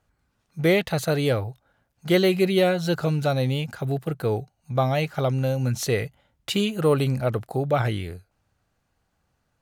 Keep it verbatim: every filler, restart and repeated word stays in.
बे थासारियाव, गेलेगिरिया जोखोम जानायनि खाबुफोरखौ बाङाइ खालामनो मोनसे थि रलिं आदबखौ बाहायो।